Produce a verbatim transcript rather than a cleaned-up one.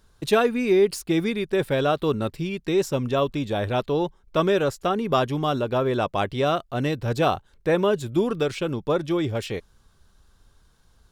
HIV AIDS કેવી રીતે ફેલાતો નથી તે સમજાવતી જાહેરાતો તમે રસ્તાની બાજુમાં લગાવેલા પાટિયા અને ધજા તેમજ દૂરદર્શન ઉપર જોઈ હશે.